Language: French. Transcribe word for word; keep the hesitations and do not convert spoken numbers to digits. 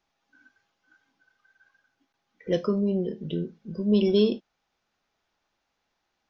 La commune de Goumélé